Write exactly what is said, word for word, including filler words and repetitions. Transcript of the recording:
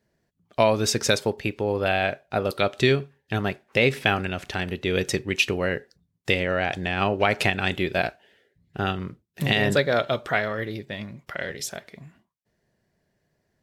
all the successful people that I look up to, and I'm like, they found enough time to do it to reach to where they are at now. Why can't I do that? Um, and it's like a, a priority thing, priority stacking.